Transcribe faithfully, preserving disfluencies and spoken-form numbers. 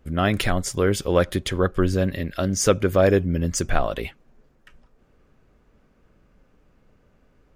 of nine councillors elected to represent an unsubdivided municipality.